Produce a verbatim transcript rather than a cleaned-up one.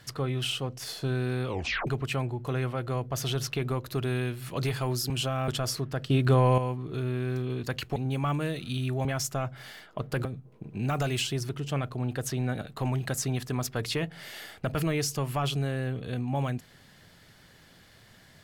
Już od y, pociągu kolejowego pasażerskiego, który odjechał z Mrza, czasu takiego y, taki nie mamy i miasta od tego nadal jeszcze jest wykluczona komunikacyjnie, komunikacyjnie w tym aspekcie. Na pewno jest to ważny moment.